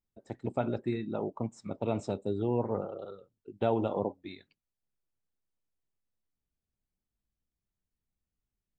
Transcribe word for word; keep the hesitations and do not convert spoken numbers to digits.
التكلفة التي لو كنت مثلا ستزور آه، دولة أوروبية.